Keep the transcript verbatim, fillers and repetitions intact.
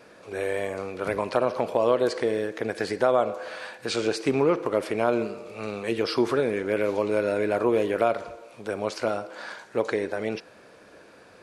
de, de reencontrarnos con jugadores que, que necesitaban esos estímulos, porque al final mmm, ellos sufren, y ver el gol de David Larrubia y llorar demuestra lo que también